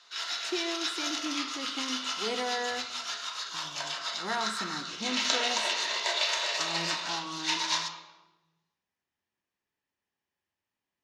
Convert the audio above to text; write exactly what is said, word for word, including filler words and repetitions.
Two, Sandy K Nutrition, Twitter. Um, where else am I? Pinterest. I'm on